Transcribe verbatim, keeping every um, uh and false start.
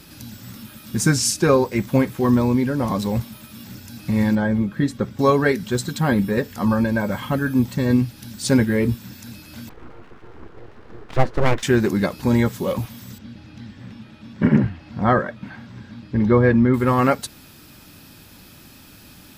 This is still a point four millimeter nozzle, and I've increased the flow rate just a tiny bit. I'm running at one hundred ten centigrade, just to make sure that we got plenty of flow. Alright, I'm going to go ahead and move it on up to